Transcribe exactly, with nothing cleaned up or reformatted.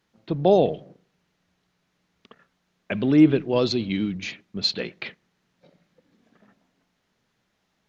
to bowl. I believe it was a huge mistake.